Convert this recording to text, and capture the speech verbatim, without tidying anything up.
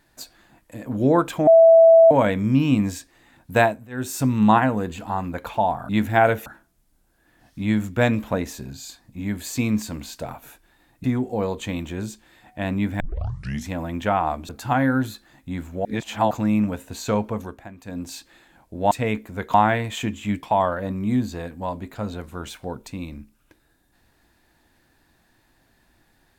War-torn alloy means that there's some mileage on the car. You've had a, you've been places, you've seen some stuff, a few oil changes, and you've had detailing jobs. The tires, you've washed clean with the soap of repentance. Why take the why should you car and use it? Well, because of verse fourteen.